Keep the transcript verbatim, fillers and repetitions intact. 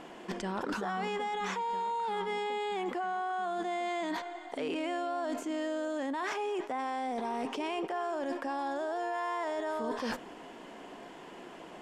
I'm sorry that I haven't called in a year or two, and I hate that I can't go to Colorado.